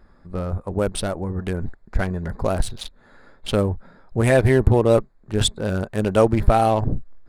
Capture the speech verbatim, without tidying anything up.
a, a website where we're doing training or classes. So we have here pulled up just uh, an Adobe file.